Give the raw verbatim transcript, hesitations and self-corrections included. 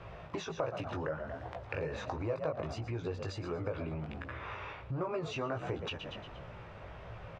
y su partitura, redescubierta a principios de este siglo en Berlín, no menciona fecha.